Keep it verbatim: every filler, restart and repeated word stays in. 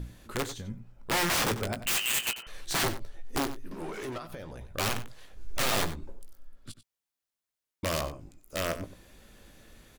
Christian, with that. So, in, in my family, right? Um, uh, uh,